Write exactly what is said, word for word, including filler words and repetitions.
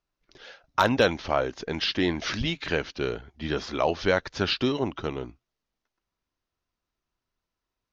Andernfalls entstehen Fliehkräfte, die das Laufwerk zerstören können.